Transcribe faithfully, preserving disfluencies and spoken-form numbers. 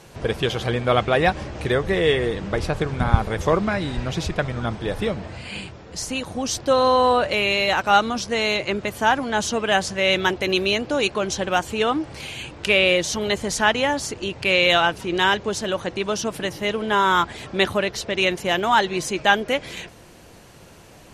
Precioso saliendo a la playa. Creo que vais a hacer una reforma y no sé si también una ampliación. Sí, justo eh, acabamos de empezar unas obras de mantenimiento y conservación que son necesarias y que al final pues el objetivo es ofrecer una mejor experiencia, ¿no?, al visitante.